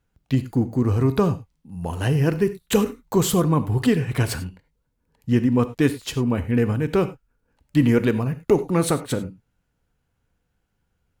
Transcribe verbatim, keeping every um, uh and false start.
ती कुकुरहरू त मलाई हेर्दै चर्को स्वरमा भुकिरहेका छन्। यदि म त्यस छेउमा हिँडेँ भने त तिनीहरूले मलाई टोक्न सक्छन्।